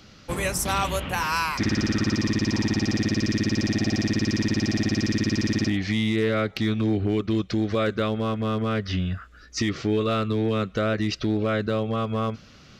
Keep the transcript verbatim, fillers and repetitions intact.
Começar a botar. Se vier aqui no rodo, tu vai dar uma mamadinha. Se for lá no Antares, tu vai dar uma mamadinha.